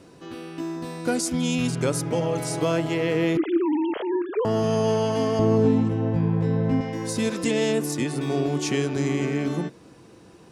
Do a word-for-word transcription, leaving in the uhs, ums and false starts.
Коснись, Господь, своей сердец измученных.